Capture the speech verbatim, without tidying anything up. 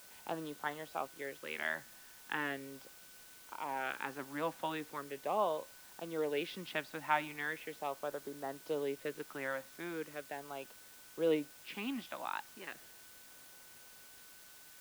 And then you find yourself years later and uh, as a real fully formed adult, and your relationships with how you nourish yourself, whether it be mentally, physically, or with food, have been like really changed a lot. Yes.